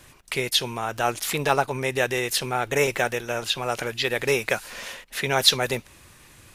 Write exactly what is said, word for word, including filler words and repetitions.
che insomma dal, fin dalla commedia de- insomma, greca, del, insomma, la tragedia greca, fino a, insomma, ai tempi